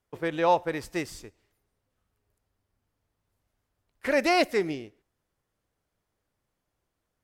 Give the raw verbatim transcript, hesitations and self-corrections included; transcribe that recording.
per le opere stesse. Credetemi,